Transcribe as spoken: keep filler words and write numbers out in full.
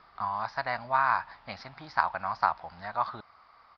อ๋อแสดงว่าอย่างเช่นพี่สาวกับน้องสาวผมเนี่ยก็คือ